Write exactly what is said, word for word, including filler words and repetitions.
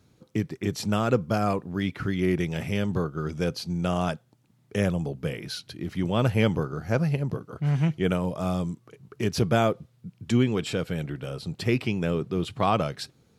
It it's not about recreating a hamburger that's not animal based. If you want a hamburger, have a hamburger. Mm-hmm. You know, um, it's about doing what Chef Andrew does and taking those, those products